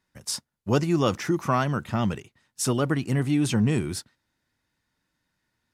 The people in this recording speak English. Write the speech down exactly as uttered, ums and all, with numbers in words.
Whether you love true crime or comedy, celebrity interviews or news,